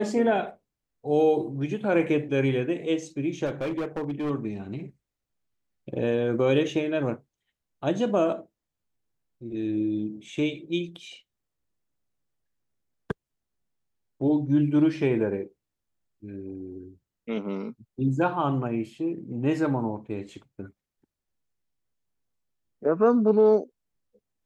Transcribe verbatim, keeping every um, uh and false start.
Mesela o vücut hareketleriyle de espri, şaka yapabiliyordu yani. Ee, böyle şeyler var. Acaba e, şey ilk bu güldürü şeyleri, e, Hı hı. mizah anlayışı ne zaman ortaya çıktı? Ya ben bunu